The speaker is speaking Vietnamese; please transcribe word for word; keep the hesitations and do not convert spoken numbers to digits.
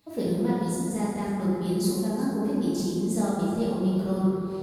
phải đối mặt với sự gia tăng đột biến số ca mắc covid mười chín do biến thể Omicron.